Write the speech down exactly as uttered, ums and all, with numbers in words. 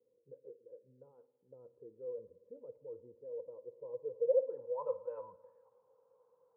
not, not to go into too much more detail about this process, but every one of them